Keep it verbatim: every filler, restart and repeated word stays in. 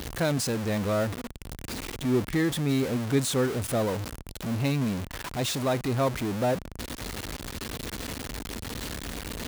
Come, said Danglars, you appear to me a good sort of fellow, and hang me, I should like to help you, but